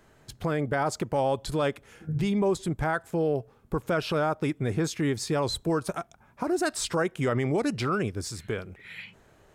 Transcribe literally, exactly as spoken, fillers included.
playing basketball to like the most impactful professional athlete in the history of Seattle sports. How does that strike you? I mean, what a journey this has been.